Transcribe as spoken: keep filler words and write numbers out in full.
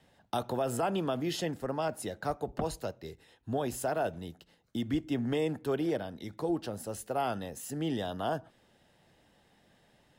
Ako vas zanima više informacija kako postati moj saradnik i biti mentoriran i koučan sa strane Smiljana,